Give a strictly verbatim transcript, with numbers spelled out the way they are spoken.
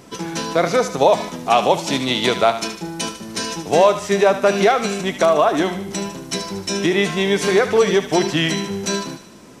Торжество, а вовсе не еда. Вот сидят Татьяна с Николаем, перед ними светлые пути.